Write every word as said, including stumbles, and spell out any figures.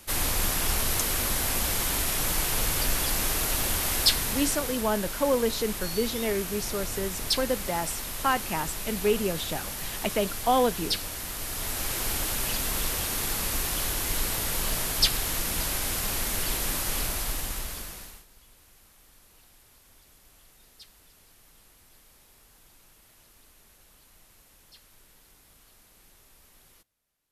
Recently won the Coalition for Visionary Resources for the best podcast and radio show. I thank all of you.